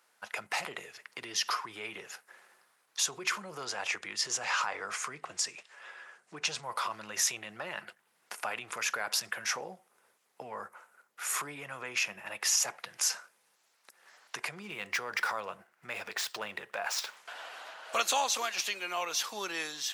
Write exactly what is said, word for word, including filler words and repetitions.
not competitive, it is creative. So which one of those attributes is a higher frequency? Which is more commonly seen in man? Fighting for scraps and control? Or free innovation and acceptance? The comedian George Carlin may have explained it best. But it's also interesting to notice who it is